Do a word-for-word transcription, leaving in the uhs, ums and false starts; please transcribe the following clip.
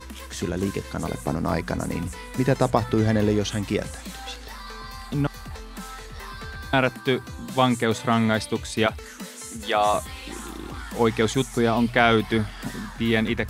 sillä liikekannallepanon aikana, niin mitä tapahtui hänelle, jos hän kieltäytyi sitä? No, määrätty vankeusrangaistuksia ja oikeusjuttuja on käyty. Tiedän itse